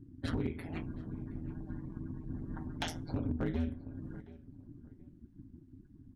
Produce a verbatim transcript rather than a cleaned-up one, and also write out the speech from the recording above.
tweak. It's looking pretty good.